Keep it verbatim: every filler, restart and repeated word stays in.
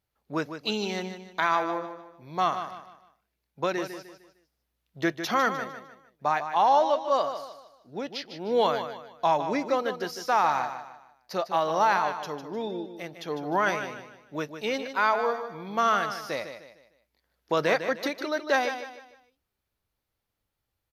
within our mind, but it's determined by all of us which one are we going to decide to allow to rule and to reign within our mindset for that particular day,